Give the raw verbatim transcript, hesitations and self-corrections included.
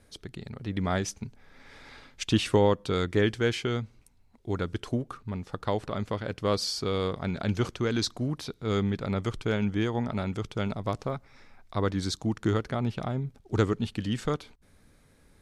begehen, oder die meisten. Stichwort äh, Geldwäsche oder Betrug. Man verkauft einfach etwas, äh, ein, ein virtuelles Gut äh, mit einer virtuellen Währung an einen virtuellen Avatar, aber dieses Gut gehört gar nicht einem oder wird nicht geliefert.